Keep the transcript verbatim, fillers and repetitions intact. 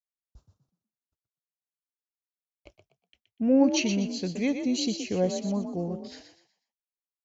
мученица две тысячи восьмой год